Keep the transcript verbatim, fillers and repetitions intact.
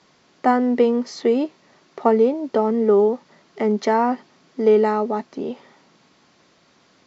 Tan Beng Swee Pauline Dawn Loh and Jah Lelawati